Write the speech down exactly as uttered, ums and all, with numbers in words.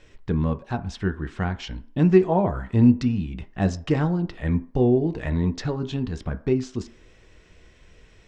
of atmospheric refraction. And they are, indeed, as gallant and bold and intelligent as my baseless